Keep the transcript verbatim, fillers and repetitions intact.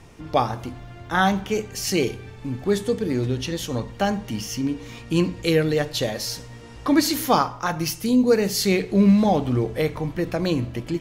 occupati, anche se in questo periodo ce ne sono tantissimi in early access. Come si fa a distinguere se un modulo è completamente